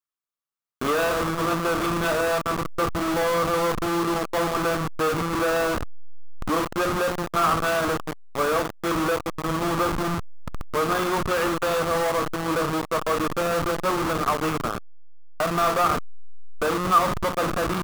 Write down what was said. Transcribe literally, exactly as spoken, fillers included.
يا أيها الذين آمنوا اتقوا الله وقولوا قولا سديدا يغفر لكم أعمالكم ويغفر لكم ذنوبكم ومن يطع الله ورسوله فقد فاز فوزا عظيما. أما بعد، فإن أصدق الحديث